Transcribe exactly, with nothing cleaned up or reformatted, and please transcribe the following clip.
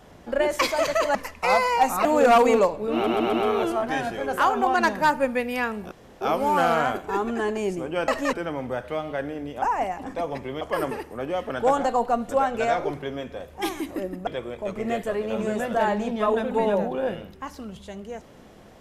Rezo huyo Awilo. Au ndo maana kaa pembeni yangu. Hamna. Hamna nini? Unajua tena mambo ya twanga nini? Nataka compliment hapa, unajua hapa nataka. Nataka ukamtwange. Nataka complimentary. Complimentary nini wewe style lipa huko. Asu unachangia.